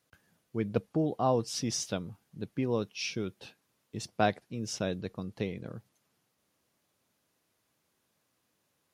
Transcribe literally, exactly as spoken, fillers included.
With the pull-out system, the pilot chute is packed inside the container.